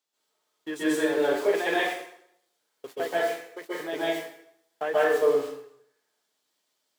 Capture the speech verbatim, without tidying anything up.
is in a quick connect, quick connect type of